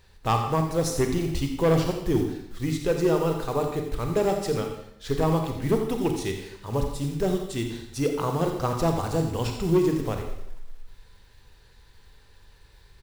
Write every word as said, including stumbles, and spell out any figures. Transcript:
তাপমাত্রা সেটিং ঠিক করা সত্ত্বেও ফ্রিজটা যে আমার খাবারকে ঠান্ডা রাখছে না সেটা আমাকে বিরক্ত করছে। আমার চিন্তা হচ্ছে যে আমার কাঁচা বাজার নষ্ট হয়ে যেতে পারে।